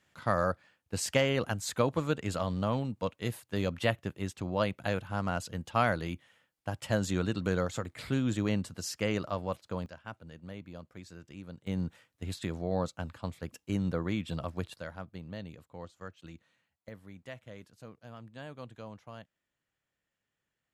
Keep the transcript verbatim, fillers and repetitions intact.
occur. The scale and scope of it is unknown, but if the objective is to wipe out Hamas entirely, that tells you a little bit, or sort of clues you into the scale of what's going to happen. It may be unprecedented even in the history of wars and conflict in the region, of which there have been many, of course, virtually every decade. So I'm now going to go and try